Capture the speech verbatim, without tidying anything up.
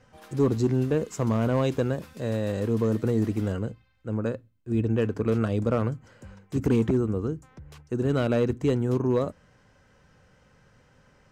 ഇത് ഒറിജിനലിൻ്റെ സമാനമായി തന്നെ രൂപകൽപ്പന ചെയ്തിരിക്കുന്നതാണ്. നമ്മുടെ വീടിൻ്റെ അടുത്തുള്ള ഒരു നൈബറാണ് ഇത് ക്രിയേറ്റ് ചെയ്ത് തന്നത്. ഇതിന് നാലായിരത്തി അഞ്ഞൂറ് രൂപ